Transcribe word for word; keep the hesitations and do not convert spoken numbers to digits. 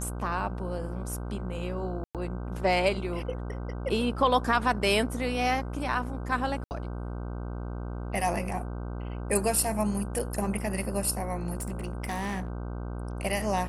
tábuas, uns pneus velho e colocava dentro e é, criava um carro alegórico. Era legal. Eu gostava muito, uma brincadeira que eu gostava muito de brincar era lá